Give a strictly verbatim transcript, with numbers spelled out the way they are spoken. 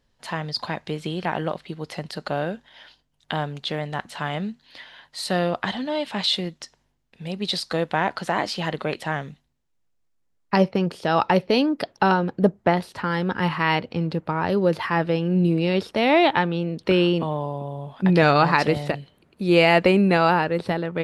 time is quite busy. Like a lot of people tend to go um during that time. So I don't know if I should maybe just go back because I actually had a great time. I think so. I think um the best time I had in Dubai was having New Year's there. I mean, they Oh, I can know how to ce imagine. yeah, they know how to celebrate